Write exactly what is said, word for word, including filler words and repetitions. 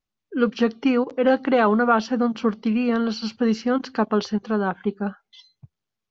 L'objectiu era crear una base d'on sortirien les expedicions cap al centre d'Àfrica.